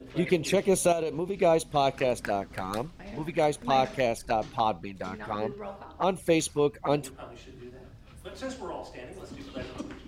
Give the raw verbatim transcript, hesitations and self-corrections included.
You can check us out at movie guys podcast dot com, movie guys podcast dot podbean dot com, on Facebook, on Twitter. Since we're all standing, let's do